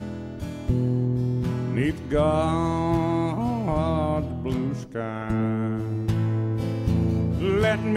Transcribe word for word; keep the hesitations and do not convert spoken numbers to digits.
'neath God's blue sky. Let me